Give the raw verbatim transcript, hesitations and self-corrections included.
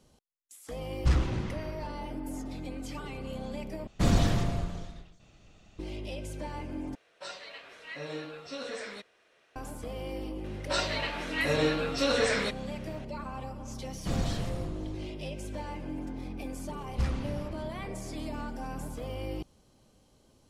Cigarettes and tiny liquor. Expect. Liquor bottles just what you expect inside a new Balenciaga.